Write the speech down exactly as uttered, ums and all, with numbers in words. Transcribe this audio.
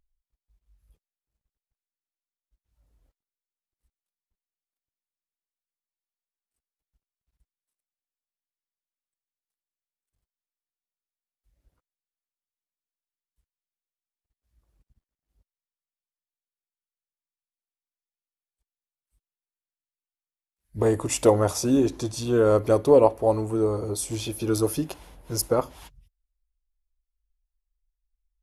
Bah écoute, je te remercie et je te dis euh, à bientôt alors pour un nouveau euh, sujet philosophique, j'espère.